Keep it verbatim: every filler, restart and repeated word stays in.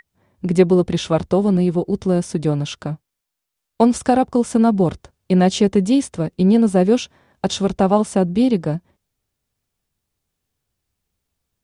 где было пришвартовано его утлое суденышко. Он вскарабкался на борт, иначе это действо и не назовешь, отшвартовался от берега